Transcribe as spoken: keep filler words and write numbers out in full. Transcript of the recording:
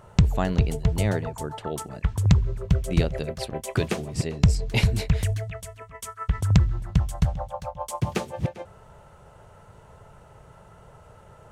But finally, in the narrative, we're told what the other sort of good voice is.